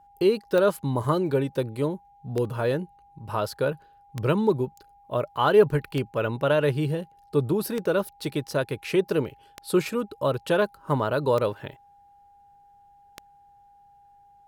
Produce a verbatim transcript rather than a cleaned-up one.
एक तरफ महान गणितज्ञों बोधायन, भास्कर, ब्रह्मगुप्त और आर्यभट्ट की परंपरा रही है तो दूसरी तरफ चिकित्सा के क्षेत्र में सुश्रुत और चरक हमारा गौरव हैं।